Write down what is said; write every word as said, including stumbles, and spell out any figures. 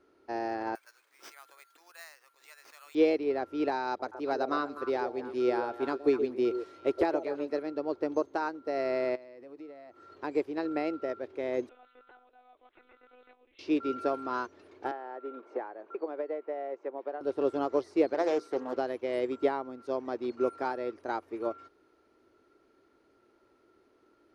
Eh, ieri la fila partiva da Manfria quindi a, fino a qui, quindi è chiaro che è un intervento molto importante, devo dire anche finalmente, perché riusciti insomma eh, ad iniziare. Come vedete stiamo operando solo su una corsia per adesso, in modo tale che evitiamo insomma di bloccare il traffico.